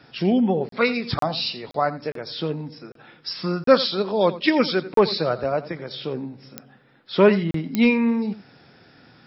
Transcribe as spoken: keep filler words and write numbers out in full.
祖母非常喜欢这个孙子，死的时候就是不舍得这个孙子，所以因